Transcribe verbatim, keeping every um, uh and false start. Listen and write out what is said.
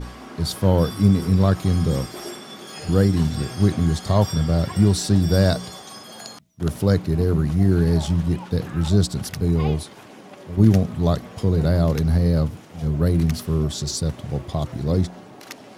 as far in, in like in the ratings that Whitney was talking about, you'll see that reflected every year as you get that resistance bills. We won't like pull it out and have, you know, ratings for susceptible population.